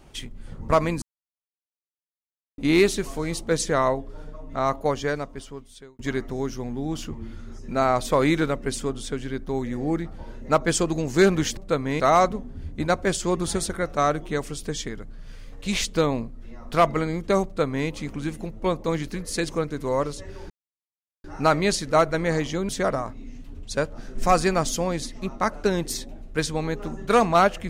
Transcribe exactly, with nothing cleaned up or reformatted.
para amenizar. E esse foi em especial a COGÉ na pessoa do seu diretor João Lúcio, na Soília na pessoa do seu diretor Yuri, na pessoa do governo do Estado também, e na pessoa do seu secretário, que é o Francisco Teixeira, que estão trabalhando ininterruptamente, inclusive com plantões de trinta e seis, quarenta e oito horas, na minha cidade, na minha região e no Ceará, certo? Fazendo ações impactantes para esse momento dramático que